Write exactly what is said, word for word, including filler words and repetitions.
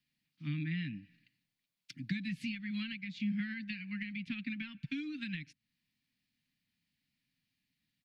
Amen. Good to see everyone. I guess you heard that we're going to be talking about poo the next